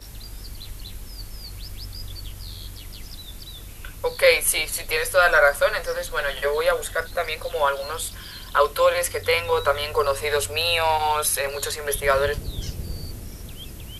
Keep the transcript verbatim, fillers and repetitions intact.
Ok, sí, sí, tienes toda la razón. Entonces, bueno, yo voy a buscar también como algunos autores que tengo, también conocidos míos, eh, muchos investigadores